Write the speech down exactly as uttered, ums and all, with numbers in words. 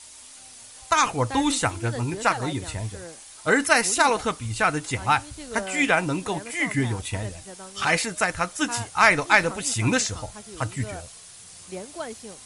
大伙都想着能嫁给有钱人，而在夏洛特笔下的简爱，她居然能够拒绝有钱人，还是在她自己爱都爱得不行的时候，她拒绝了。连贯性